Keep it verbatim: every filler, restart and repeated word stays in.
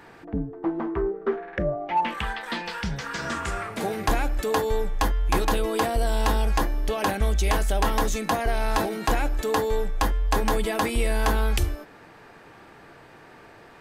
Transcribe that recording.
Contacto, yo te voy a dar toda la noche hasta abajo sin parar. Contacto, como ya había